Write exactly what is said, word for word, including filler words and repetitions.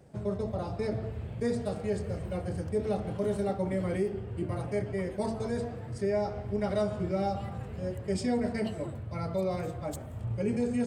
Para hacer de estas fiestas, las de septiembre, las mejores de la Comunidad de Madrid y para hacer que Móstoles sea una gran ciudad, eh, que sea un ejemplo para toda España. ¡Felices fiestas!